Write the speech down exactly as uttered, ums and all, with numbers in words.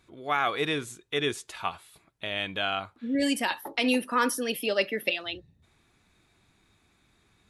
Wow, it is it is tough and uh, really tough, and you constantly feel like you're failing.